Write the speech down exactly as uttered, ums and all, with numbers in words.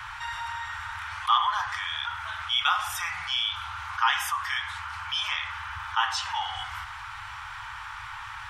まもなくにばん線に快速三重はち号